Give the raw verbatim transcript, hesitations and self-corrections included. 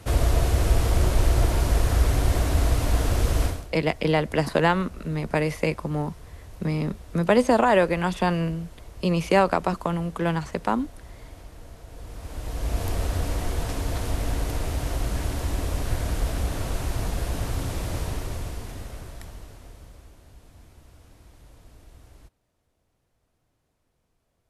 El, el alprazolam me parece como... Me, me parece raro que no hayan iniciado capaz con un clonazepam.